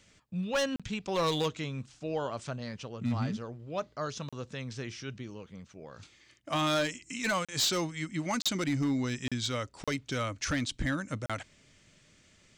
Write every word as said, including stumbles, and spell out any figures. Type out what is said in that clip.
When people are looking for a financial advisor, mm-hmm. what are some of the things they should be looking for? Uh, you know, so you, you want somebody who is uh, quite uh, transparent about